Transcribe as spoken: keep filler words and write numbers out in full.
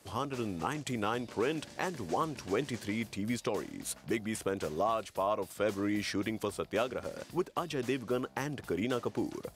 hundred ninety-nine print and one hundred twenty-three T V stories. Big B spent a large part of February shooting for Satyagraha with Ajay Devgan and Kareena Kapoor.